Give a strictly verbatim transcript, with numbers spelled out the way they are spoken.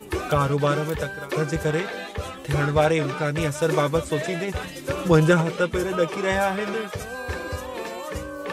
कारोबार में तकरार जे करे थियण वारे इम्कानी असर बाबत सोचींदे मुंहिंजा हथ पेर ॾकी रहिया आहिनि।